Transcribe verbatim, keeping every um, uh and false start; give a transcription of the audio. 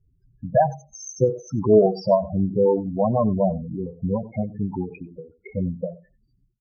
That sets goals so I can go one-on-one with no content goalkeeper coming back.